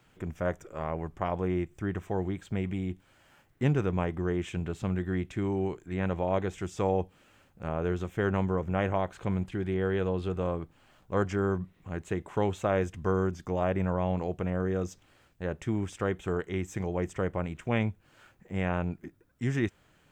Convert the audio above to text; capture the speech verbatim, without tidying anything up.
In fact, uh, we're probably three to four weeks maybe into the migration to some degree to the end of August or so. Uh, there's a fair number of nighthawks coming through the area. Those are the larger, I'd say, crow-sized birds gliding around open areas. They had two stripes or a single white stripe on each wing. And usually